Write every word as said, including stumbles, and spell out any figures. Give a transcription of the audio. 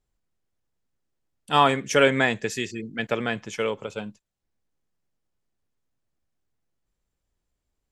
No, io- ce l'ho in mente, sì, sì, mentalmente ce l'ho presente.